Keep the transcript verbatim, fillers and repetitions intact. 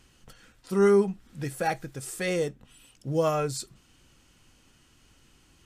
through the fact that the Fed was